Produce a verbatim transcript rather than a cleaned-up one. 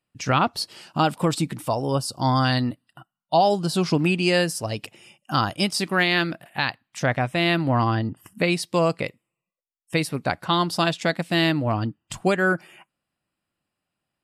drops. Uh, of course, you can follow us on all the social medias like uh, Instagram at Trek F M. We're on Facebook at facebook.com slash Trek FM. We're on Twitter